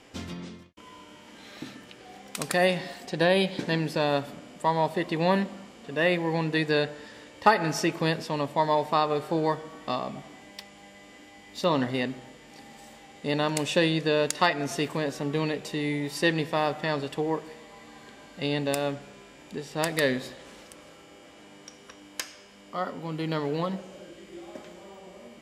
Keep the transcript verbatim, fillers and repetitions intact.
Okay, today, name's uh, Farmall fifty-one. Today we're going to do the tightening sequence on a Farmall five oh four um, cylinder head. And I'm going to show you the tightening sequence. I'm doing it to seventy-five pounds of torque. And uh, this is how it goes. Alright, we're going to do number one.